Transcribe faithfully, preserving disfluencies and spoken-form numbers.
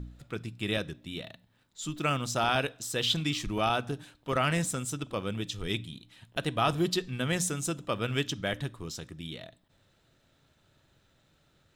प्रतिक्रिया दी है। सूत्रां अनुसार सैशन की शुरुआत पुराने संसद भवन विच होएगी अते बाद विच नवें संसद भवन विच बैठक हो सकती है।